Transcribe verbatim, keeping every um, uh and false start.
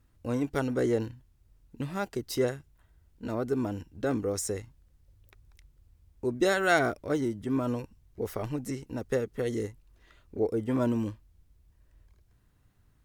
onyimpa no bɛyɛ no, no ho akatua na wɔdze ma no dɛ mbrɛ ɔsɛ. Obiara a ɔyɛ edwuma no wɔfa ahodzi na pɛpɛɛpɛ yɛ wɔ edwuma no mu.